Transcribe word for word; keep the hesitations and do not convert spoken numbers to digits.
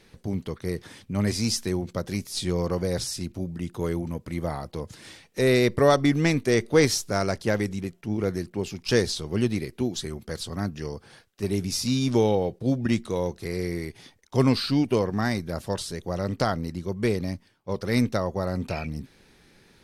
appunto che non esiste un Patrizio Roversi pubblico e uno privato. E probabilmente è questa la chiave di lettura del tuo successo. Voglio dire, tu sei un personaggio televisivo, pubblico, che è conosciuto ormai da forse quaranta anni, dico bene? O trenta o quaranta anni?